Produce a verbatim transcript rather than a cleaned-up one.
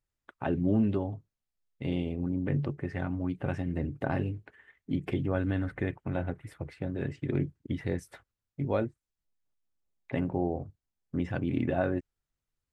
al mundo, eh, un invento que sea muy trascendental y que yo al menos quede con la satisfacción de decir, "Uy, hice esto". Igual tengo mis habilidades